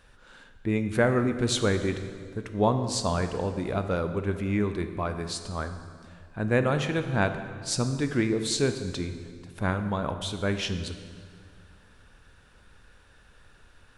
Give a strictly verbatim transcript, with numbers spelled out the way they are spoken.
being verily persuaded that one side or the other would have yielded by this time, and then I should have had some degree of certainty to found my observations